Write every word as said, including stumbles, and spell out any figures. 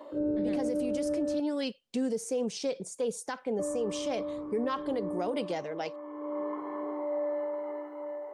Mm-hmm. Because if you just continually do the same shit and stay stuck in the same shit, you're not going to grow together. Like,